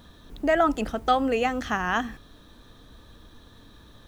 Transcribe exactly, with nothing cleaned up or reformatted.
ได้ลองกินข้าวต้มหรือยังคะ